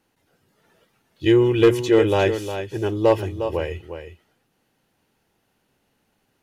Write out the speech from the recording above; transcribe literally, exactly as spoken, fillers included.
You lived your life in a loving way.